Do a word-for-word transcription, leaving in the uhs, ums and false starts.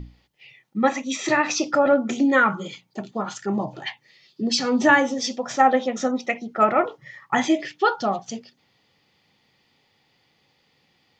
Ma taki strach się korol glinawy, ta płaska mopę. I musiałam zajrzeć się po ksadach, jak zrobić taki korol, ale jak po to, jak...